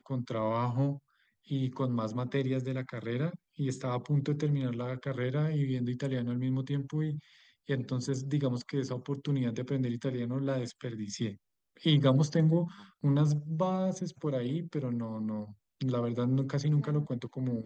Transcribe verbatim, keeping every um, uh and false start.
con trabajo y con más materias de la carrera y estaba a punto de terminar la carrera y viendo italiano al mismo tiempo y, y entonces digamos que esa oportunidad de aprender italiano la desperdicié. Y digamos tengo unas bases por ahí, pero no, no, la verdad no, casi nunca lo Claro. cuento como